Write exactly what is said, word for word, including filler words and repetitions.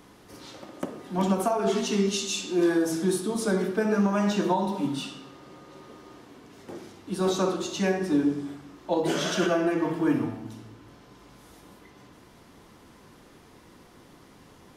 Można całe życie iść z Chrystusem i w pewnym momencie wątpić i zostać odcięty od życiodajnego płynu.